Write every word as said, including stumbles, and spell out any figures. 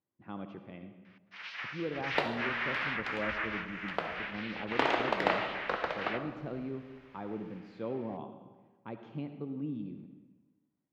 and how much you're paying. If you would have asked me this question before I started using Pocket Money, I would have said this, but let me tell you, I would have been so wrong. I can't believe